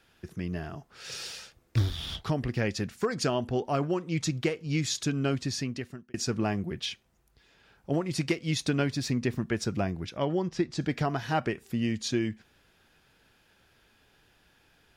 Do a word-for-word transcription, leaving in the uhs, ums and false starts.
with me now. Complicated. For example, I want you to get used to noticing different bits of language. I want you to get used to noticing different bits of language. I want it to become a habit for you to